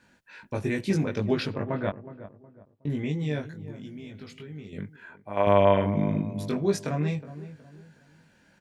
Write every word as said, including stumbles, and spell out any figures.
Патриотизм- это больше пропаганда. Тем не менее, как бы имеем то, что имеем. Ам, с другой стороны